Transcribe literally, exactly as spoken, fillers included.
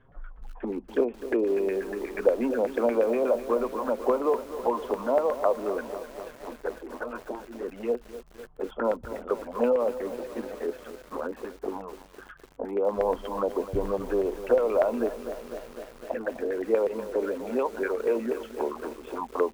Sí, este, la Villa Nacional Gabriel, acuerdo por un acuerdo, Bolsonaro abrió el porque al final las cancillerías es una, lo primero que hay que decir es eso, no es esto, digamos, una cuestión donde, claro, la ANDE en la que debería haber intervenido, pero ellos, por decisión propia,